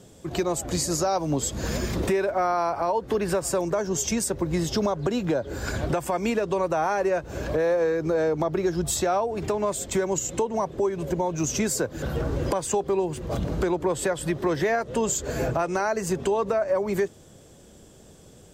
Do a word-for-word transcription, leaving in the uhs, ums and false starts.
Porque nós precisávamos ter a, a autorização da Justiça, porque existia uma briga da família dona da área, é, uma briga judicial, então nós tivemos todo um apoio do Tribunal de Justiça, passou pelo, pelo processo de projetos, análise toda, é um investimento.